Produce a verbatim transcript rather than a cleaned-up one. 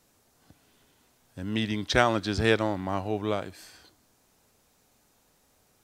and meeting challenges head on my whole life.